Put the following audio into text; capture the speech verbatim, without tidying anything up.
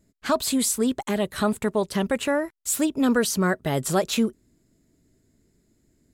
Helps you sleep at a comfortable temperature? Sleep Number Smart Beds let you